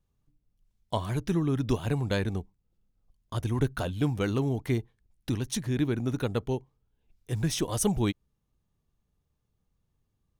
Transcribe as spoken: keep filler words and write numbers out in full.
ആഴത്തിലുള്ള ഒരു ദ്വാരമുണ്ടായിരുന്നു, അതിലൂടെ കല്ലും വെള്ളവും ഒക്കെ തിളച്ചുകേറി വരുന്നത് കണ്ടപ്പോ എന്റെ ശ്വാസം പോയി.